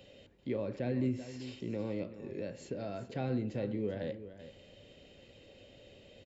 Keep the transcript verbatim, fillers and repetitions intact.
your childish you know your there's a child inside you right